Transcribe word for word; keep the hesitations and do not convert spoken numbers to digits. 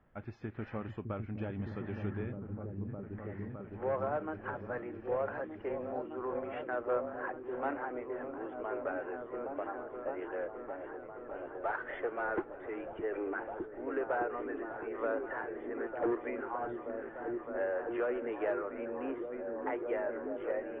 سه تا چهار صبح براشون جریمه صادر شده؟ واقعا من اولین بار هست که این موضوع رو میشنوم. حتما همین امروز من بررسی میکنم از طریق بخش مربوطه‌ای که مسئول برنامه ریزی و تنظیم توربین هاست. جای نگرانی نیست. اگر جریمه